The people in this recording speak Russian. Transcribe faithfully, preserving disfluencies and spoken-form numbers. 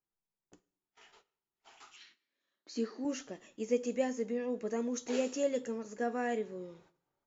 психушка из за тебя заберу потому что я телеком разговариваю